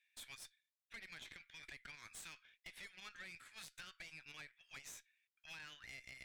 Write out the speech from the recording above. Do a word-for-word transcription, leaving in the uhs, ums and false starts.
was pretty much completely gone. So if you're wondering who's dubbing my voice, well, it,